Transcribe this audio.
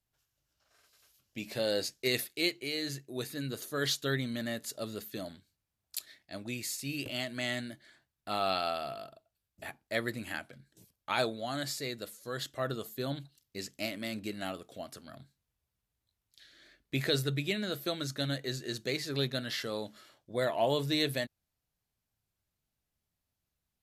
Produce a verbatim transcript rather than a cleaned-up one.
Because if it is within the first thirty minutes of the film, and we see Ant-Man, uh, everything happen, I want to say the first part of the film is Ant-Man getting out of the quantum realm. Because the beginning of the film is gonna is, is basically gonna show where all of the events